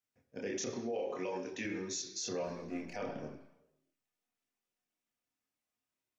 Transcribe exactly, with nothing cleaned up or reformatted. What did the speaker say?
and they took a walk along the dunes surrounding the encampment.